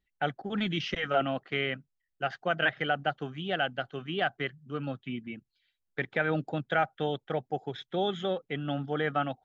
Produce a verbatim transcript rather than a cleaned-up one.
alcuni dicevano che la squadra che l'ha dato via l'ha dato via per due motivi, perché aveva un contratto troppo costoso e non volevano